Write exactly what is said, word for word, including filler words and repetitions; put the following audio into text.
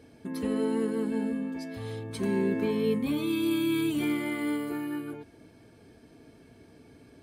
To be near